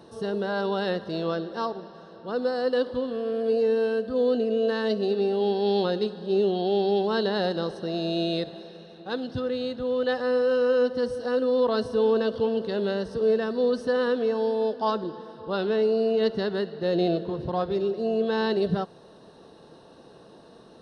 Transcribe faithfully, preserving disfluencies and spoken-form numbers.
السماوات والأرض وما لكم من دون الله من ولي ولا نصير أم تريدون أن تسألوا رسولكم كما سئل موسى من قبل ومن يتبدل الكفر بالإيمان فقد